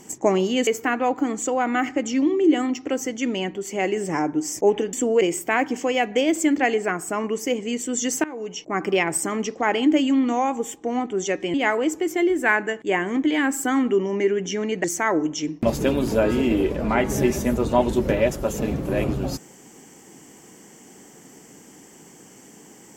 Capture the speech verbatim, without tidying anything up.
Com isso, o estado alcançou a marca de um milhão de procedimentos realizados. Outro destaque foi a descentralização dos serviços de saúde, com a criação de quarenta e um novos pontos de atenção especializada e a ampliação do número de unidades de saúde. Nós temos aí mais de seiscentas novas U B S para serem entregues.